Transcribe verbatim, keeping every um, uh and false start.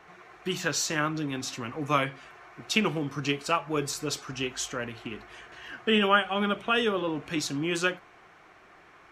better sounding instrument, although the tenor horn projects upwards, this projects straight ahead. But anyway, I'm going to play you a little piece of music.